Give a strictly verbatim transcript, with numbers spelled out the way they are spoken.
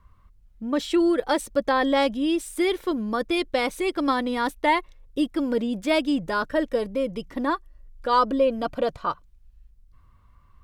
मश्हूर हस्पतालै गी सिर्फ मते पैसे कमाने आस्तै इक मरीजै गी दाखल करदे दिक्खना काबले नफरत हा।